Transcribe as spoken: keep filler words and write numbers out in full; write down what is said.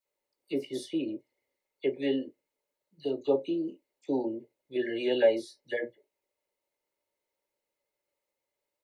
If you see, it will the copy tool will realize that